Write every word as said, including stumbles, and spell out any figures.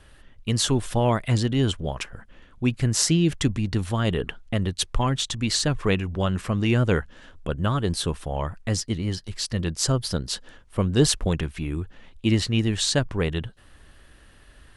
Insofar as it is water, we conceive to be divided, and its parts to be separated one from the other, but not insofar as it is extended substance. From this point of view, it is neither separated